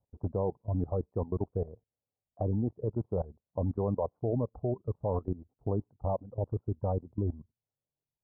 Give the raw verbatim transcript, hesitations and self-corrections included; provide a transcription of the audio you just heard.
It's a Dog. I'm your host, John Littlefair, and in this episode, I'm joined by former Port Authority Police Department Officer David Lim.